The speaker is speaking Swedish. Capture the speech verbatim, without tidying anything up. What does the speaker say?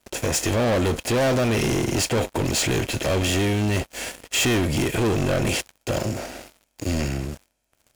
festivaluppträdande i, i Stockholm i slutet av juni tjugonitton. Mm.